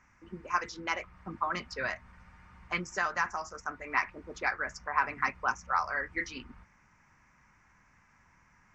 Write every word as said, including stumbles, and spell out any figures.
can have a genetic component to it. And so that's also something that can put you at risk for having high cholesterol or your genes.